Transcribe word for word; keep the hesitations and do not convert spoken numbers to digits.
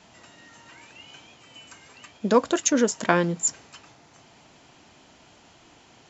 доктор чужестранец